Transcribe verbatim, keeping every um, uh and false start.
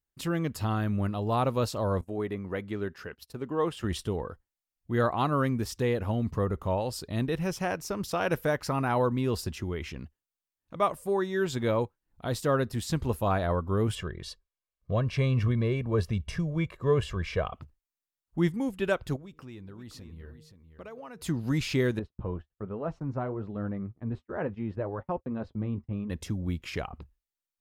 Entering a time when a lot of us are avoiding regular trips to the grocery store. We are honoring the stay-at-home protocols, and it has had some side effects on our meal situation. About four years ago, I started to simplify our groceries. One change we made was the two-week grocery shop. We've moved it up to weekly in the recent year, but I wanted to reshare this post for the lessons I was learning and the strategies that were helping us maintain a two-week shop.